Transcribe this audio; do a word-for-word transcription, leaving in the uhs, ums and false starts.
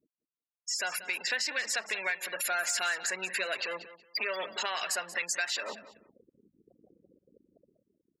stuff being, especially when it's stuff being read for the first time, because then you feel like you're you're part of something special.